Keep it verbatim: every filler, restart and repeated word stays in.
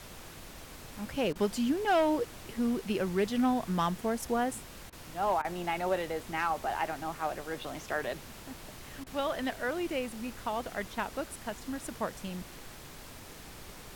Okay, well, do you know who the original Mom Force was? No, I mean, I know what it is now, but I don't know how it originally started. Well, in the early days, we called our Chatbooks customer support team